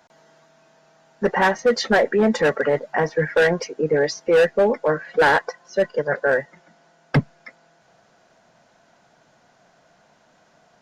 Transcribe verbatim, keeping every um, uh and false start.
The passage might be interpreted as referring to either a spherical or flat, circular Earth.